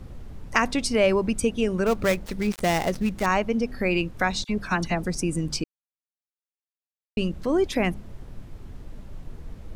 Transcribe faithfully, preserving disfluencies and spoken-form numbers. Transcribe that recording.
After today, we'll be taking a little break to reset as we dive into creating fresh new content for season two. Being fully transparent